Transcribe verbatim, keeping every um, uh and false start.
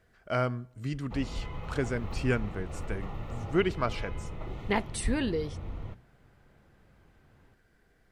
ähm, wie du dich präsentieren willst. Würde ich mal schätzen. Natürlich.